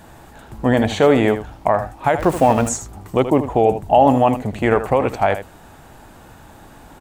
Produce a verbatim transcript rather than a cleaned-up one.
We're going to show you our high-performance, liquid-cooled, all-in-one computer prototype